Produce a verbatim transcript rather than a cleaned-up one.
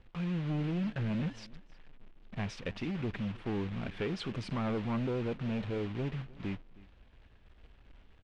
"Are you really in earnest?" asked Etty, looking full in my face with a smile of wonder that made her radiantly.